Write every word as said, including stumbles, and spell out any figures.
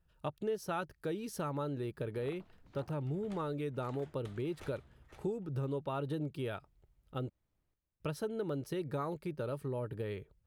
अपने साथ कई सामान लेकर गए, तथा मुँह माँगे दामों पर बेचकर, खूब धनोपार्जन किया, अन्ततः प्रसन्न मन से गाँव की तरफ लौट गए।